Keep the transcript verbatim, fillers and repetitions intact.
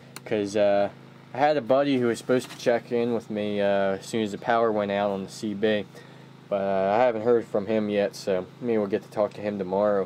because uh, I had a buddy who was supposed to check in with me uh, as soon as the power went out on the C B, but uh, I haven't heard from him yet, so maybe we'll get to talk to him tomorrow.